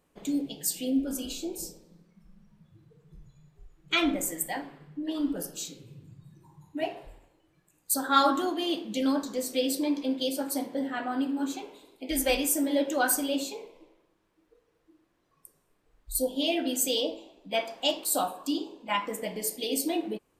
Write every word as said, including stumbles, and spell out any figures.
two extreme positions, and this is the mean position, right? So how do we denote displacement in case of simple harmonic motion? It is very similar to oscillation. So here we say that x of t, that is the displacement which